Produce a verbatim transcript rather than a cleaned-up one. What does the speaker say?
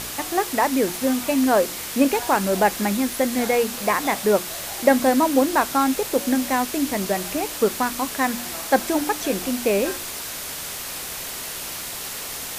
Đắk Lắk đã biểu dương khen ngợi những kết quả nổi bật mà nhân dân nơi đây đã đạt được, đồng thời mong muốn bà con tiếp tục nâng cao tinh thần đoàn kết vượt qua khó khăn, tập trung phát triển kinh tế,